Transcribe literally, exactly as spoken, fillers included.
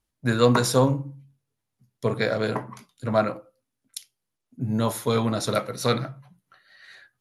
¿De dónde son? Porque, a ver, hermano, no fue una sola persona.